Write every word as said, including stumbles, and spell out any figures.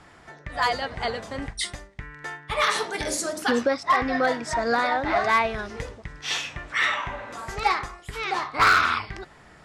I love elephants. أنا أحب الأسود. The best animal is a lion. A lion.